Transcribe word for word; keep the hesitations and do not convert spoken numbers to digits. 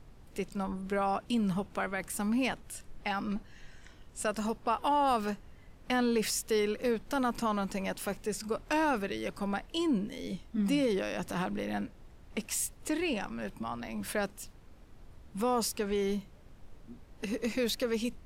någon bra inhopparverksamhet än. Så att hoppa av en livsstil utan att ha någonting att faktiskt gå över i och komma in i, mm. det gör ju att det här blir en extrem utmaning. För att vad ska vi, hur ska vi hitta